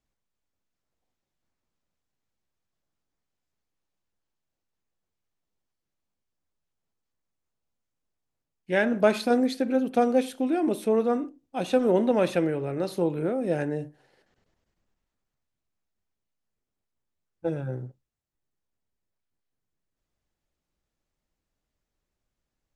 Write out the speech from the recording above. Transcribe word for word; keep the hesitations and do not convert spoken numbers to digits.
Yani başlangıçta biraz utangaçlık oluyor ama sonradan aşamıyor. Onu da mı aşamıyorlar? Nasıl oluyor? Yani he.